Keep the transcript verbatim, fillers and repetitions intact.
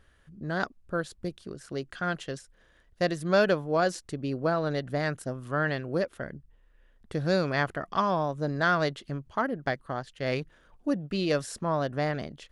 not perspicuously conscious that his motive was to be well in advance of Vernon Whitford, to whom, after all, the knowledge imparted by Crossjay would be of small advantage.